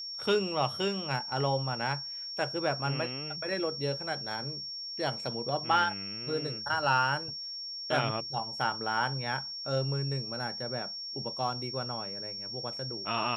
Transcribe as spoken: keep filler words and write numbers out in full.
ครึ่งหรอครึ่งอะอารมณ์อะนะแต่คือแบบมัอืนไม่มันไม่มได้ลดเยอะขนาดนั้นอย่างสมมติว่าอืบ้านมือหนึ่งห้ามล้านแต่อ่าครับมือสองสามล้านเงี้ยเออมือหนึ่งมันอาจจะแบบอุปกรณ์ดีกว่าหน่อยอะไรเงี้ยพวกวัสดุอ่า อะ